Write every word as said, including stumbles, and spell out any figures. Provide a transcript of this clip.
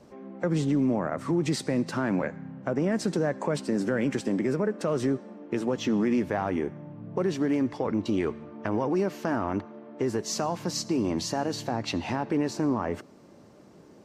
Who would you do more of? Who would you spend time with? Now, the answer to that question is very interesting because what it tells you is what you really value, what is really important to you. And what we have found is that self-esteem, satisfaction, happiness in life